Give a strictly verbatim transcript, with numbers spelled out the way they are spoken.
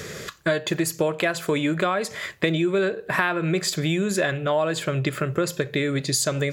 Uh, to this podcast for you guys, then you will have a mixed views and knowledge from different perspectives, which is something